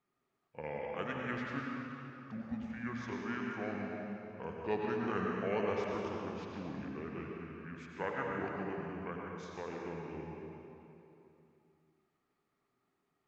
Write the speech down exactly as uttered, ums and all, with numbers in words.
Uh, I think he has taken two to three years away from uh, covering the, all aspects of his story, right? Like we've started work on the independent side on the